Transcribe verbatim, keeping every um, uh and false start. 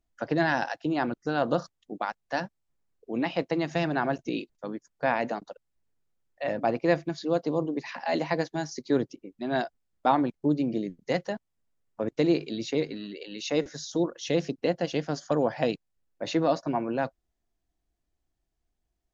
فكده انا اكني عملت لها ضغط وبعتها، والناحيه التانيه فاهم انا عملت ايه، فبيفكها عادي عن طريق. آه بعد كده في نفس الوقت برضو بيتحقق لي حاجه اسمها السكيورتي، ان انا بعمل كودنج للداتا، فبالتالي اللي شايف اللي شايف الصور شايف الداتا شايفها اصفار وحايد، فشبه اصلا معمول لها